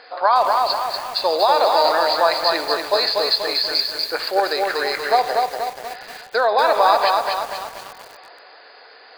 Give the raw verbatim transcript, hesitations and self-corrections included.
problems. So a lot of owners like to replace those pieces before they create trouble. There are a lot of options.